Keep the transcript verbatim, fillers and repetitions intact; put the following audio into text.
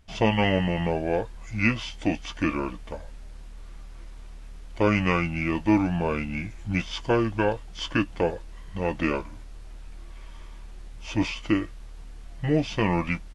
その者の名はイエスとつけられた。体内に宿る前に御使いがつけた名である。そして、モーセの律